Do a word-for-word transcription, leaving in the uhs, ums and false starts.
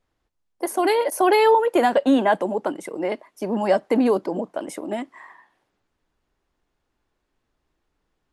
で、それ、それを見てなんかいいなと思ったんでしょうね。自分もやってみようと思ったんでしょうね。